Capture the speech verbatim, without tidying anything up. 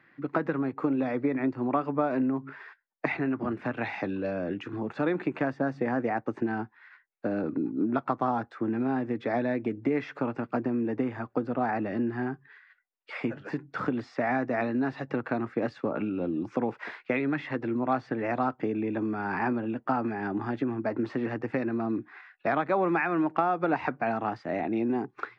بقدر ما يكون اللاعبين عندهم رغبة إنه إحنا نبغى نفرح الجمهور. ترى يمكن كأس آسيا هذه عطتنا لقطات ونماذج على قديش كرة القدم لديها قدرة على إنها تدخل السعادة على الناس حتى لو كانوا في أسوأ الظروف. يعني مشهد المراسل العراقي اللي لما عمل اللقاء مع مهاجمهم بعد ما سجل هدفين أمام العراق، أول ما عمل مقابلة حب على رأسه، يعني إنه